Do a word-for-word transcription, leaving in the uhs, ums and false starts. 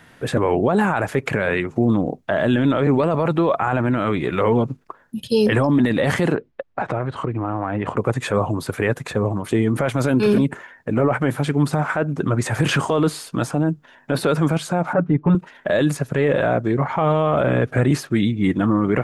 شبهه، ولا على فكرة يكونوا أقل منه قوي ولا برضو أعلى منه قوي، اللي هو اللي اكيد. هو من الآخر هتعرفي تخرجي معاهم عادي، خروجاتك شبههم، سفرياتك شبههم، مش ما ينفعش مثلا انت امم. تقولي اللي هو الواحد ما ينفعش يكون مصاحب حد ما بيسافرش خالص مثلا، نفس الوقت ما ينفعش يصاحب حد يكون أقل سفرية بيروحها آه، باريس ويجي، إنما ما بيروح